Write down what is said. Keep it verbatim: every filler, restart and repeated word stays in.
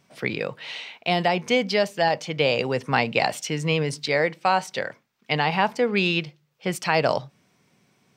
for you. And I did just that today with my guest. His name is Jared Foster, and I have to read his title